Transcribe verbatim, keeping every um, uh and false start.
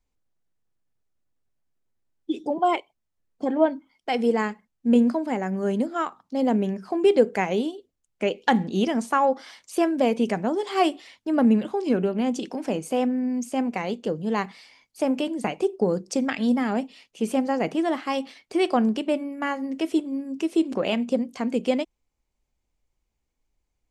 Chị cũng vậy. Thật luôn, tại vì là mình không phải là người nước họ nên là mình không biết được cái cái ẩn ý đằng sau. Xem về thì cảm giác rất hay, nhưng mà mình vẫn không hiểu được nên là chị cũng phải xem xem cái, kiểu như là, xem cái giải thích của trên mạng như thế nào ấy, thì xem ra giải thích rất là hay. Thế thì còn cái bên ma cái phim cái phim của em Thiêm Thám Tử Kiên ấy